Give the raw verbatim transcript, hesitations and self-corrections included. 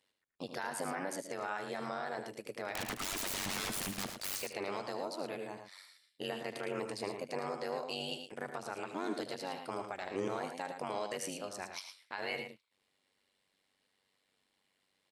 Y cada semana se te va a llamar antes de que te vayas que tenemos de vos sobre la, las retroalimentaciones que tenemos de vos y repasarlas juntos, ya sabes, como para no estar como vos decís, o sea, a ver,